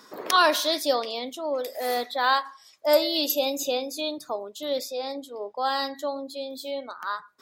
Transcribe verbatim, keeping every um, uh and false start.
二十九年驻呃扎呃御前前军统制衔主官中军军马。